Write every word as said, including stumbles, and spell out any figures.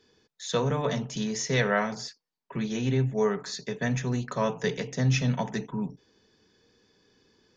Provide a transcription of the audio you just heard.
Soto and Teixeira's creative works eventually caught the attention of the group.